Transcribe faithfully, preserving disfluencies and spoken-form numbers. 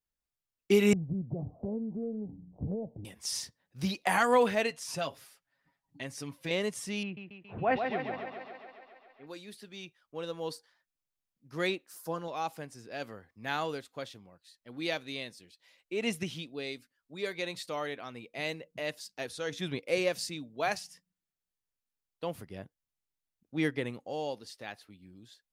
It is the defending champions, the Arrowhead itself, and some fantasy question marks. And what used to be one of the most great funnel offenses ever, now there's question marks, and we have the answers. It is the Heat Wave. We are getting started on the N F C, sorry, excuse me, A F C West. Don't forget, we are getting all the stats we use